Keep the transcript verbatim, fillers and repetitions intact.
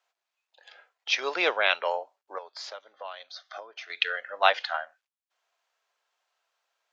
Julia Randall wrote seven volumes of poetry during her lifetime.